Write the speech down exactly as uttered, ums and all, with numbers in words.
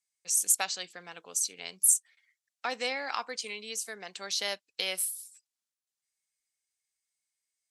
especially for medical students. Are there opportunities for mentorship if